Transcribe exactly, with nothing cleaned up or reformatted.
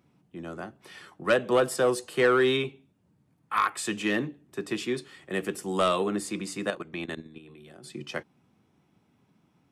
You know that? Red blood cells carry oxygen to tissues, and if it's low in a C B C, that would mean anemia. So you check